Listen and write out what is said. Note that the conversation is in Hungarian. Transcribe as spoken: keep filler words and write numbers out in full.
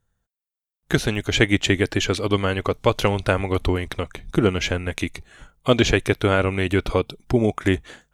Köszönjük a segítséget és az adományokat Patreon támogatóinknak, különösen nekik. Andris egy kettő három négy öt hat, Pumukli,